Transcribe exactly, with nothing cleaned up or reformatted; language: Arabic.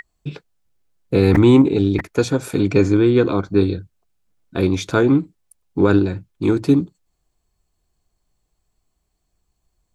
آه، مين اللي اكتشف الجاذبية الأرضية؟ أينشتاين ولا نيوتن؟